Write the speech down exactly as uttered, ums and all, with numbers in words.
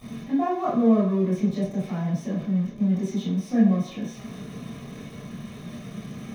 And by what law or rule does he justify himself in, in a decision so monstrous?